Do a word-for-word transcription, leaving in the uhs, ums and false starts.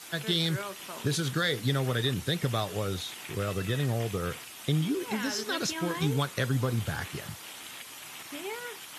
that game. This is great. You know, what I didn't think about was, well, they're getting older. And you, yeah, this is not a sport you want everybody back in. Yeah.